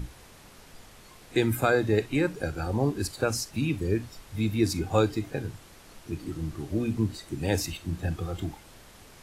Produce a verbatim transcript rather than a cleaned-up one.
Im Fall der Erderwärmung ist das die Welt, wie wir sie heute kennen, mit ihren beruhigend gemäßigten Temperaturen.